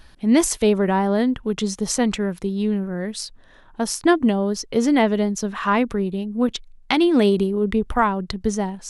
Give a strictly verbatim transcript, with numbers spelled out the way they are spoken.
In this favored island, which is the center of the universe, a snub nose is an evidence of high breeding which any lady would be proud to possess.